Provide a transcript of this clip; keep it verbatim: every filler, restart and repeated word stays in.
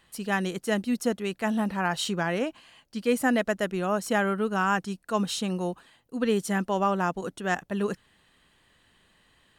ဒီကနေအကြံပြုချက်တွေကန့်လန့်ထားတာရှိပါတယ်ဒီကိစ္စနဲ့ပတ်သက်ပြီးတော့ဆရာတော်တို့ကဒီကော်မရှင်ကိုဥပဒေချမ်းပေါ်ပေါက်လာဖို့အတွက်ဘယ်လို